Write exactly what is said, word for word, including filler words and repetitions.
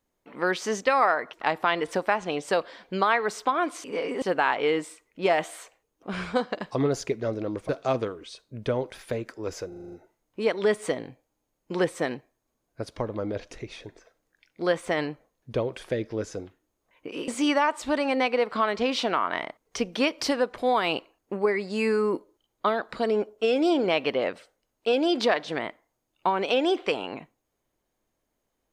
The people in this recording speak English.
versus dark. I find it so fascinating. So my response to that is yes. I'm going to skip down to number five. The others. Don't fake listen. Yeah, listen. Listen. That's part of my meditation. Listen. Don't fake listen. See, that's putting a negative connotation on it. To get to the point where you aren't putting any negative, any judgment on anything,